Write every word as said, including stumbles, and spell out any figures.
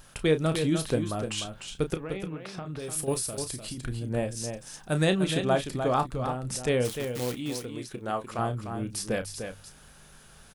We had not we had used not them used much, them much, but the but rain the would someday force us to keep in the nest, nest. and then and we then should like to go up and down stairs more easily than we could now climb the rude steps. steps.